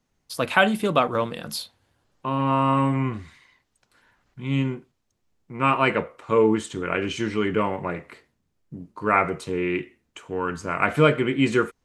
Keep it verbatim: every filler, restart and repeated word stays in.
It's like, how do you feel about romance? Um, I mean, I'm not like opposed to it. I just usually don't like gravitate towards that. I feel like it'd be easier